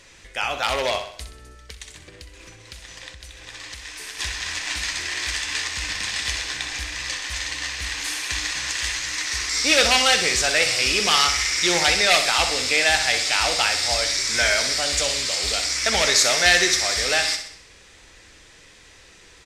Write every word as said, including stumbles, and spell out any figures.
搞一搞咯喎！呢個湯咧，其實你起碼要喺呢個攪拌機咧係攪大概兩分鐘到嘅，因為我哋想咧啲材料咧